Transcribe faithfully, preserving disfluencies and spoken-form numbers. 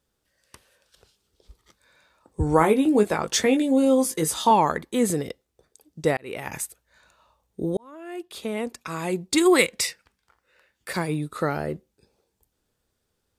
Riding without training wheels is hard, isn't it? Daddy asked. Why can't I do it? Caillou cried.